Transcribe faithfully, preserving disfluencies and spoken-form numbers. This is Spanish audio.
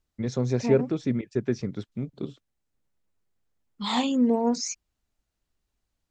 Tienes once Claro. aciertos y mil setecientos puntos. Ay, no, sí.